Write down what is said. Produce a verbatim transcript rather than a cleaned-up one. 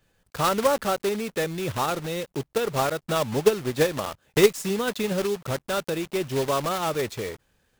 ખાનવા ખાતેની તેમની હારને ઉત્તર ભારતના મુઘલ વિજયમાં એક સીમાચિહ્નરૂપ ઘટના તરીકે જોવામાં આવે છે.